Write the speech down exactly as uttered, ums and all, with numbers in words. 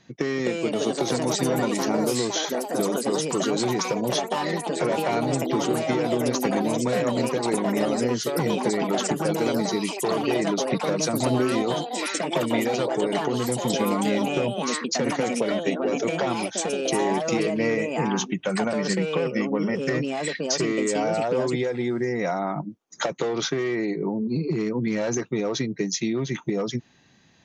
Pues nosotros hemos ido analizando los, los, los procesos y estamos tratando, incluso el día lunes tenemos nuevamente reuniones entre el Hospital de la Misericordia y el Hospital San Juan de Dios, con miras a poder poner en funcionamiento cerca de cuarenta y cuatro camas que tiene el Hospital de la Misericordia. Igualmente se ha dado vía libre a catorce unidades de cuidados intensivos y cuidados intensivos